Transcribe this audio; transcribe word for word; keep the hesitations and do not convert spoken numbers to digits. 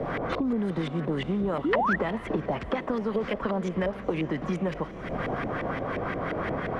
Kimono de judo junior Adidas est à quatorze euros quatre-vingt-dix-neuf au lieu de dix-neuf euros.